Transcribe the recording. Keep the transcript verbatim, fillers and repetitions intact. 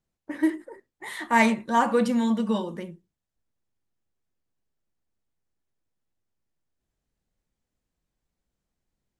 Aí largou de mão do Golden.